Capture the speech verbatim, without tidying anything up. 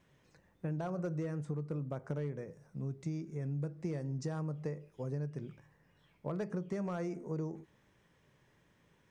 രണ്ടാമത്തെ അധ്യായം സൂറത്തുൽ ബഖറയുടെ നൂറ്റി എൺപത്തി അഞ്ചാമത്തെ വചനത്തിൽ വളരെ കൃത്യമായി ഒരു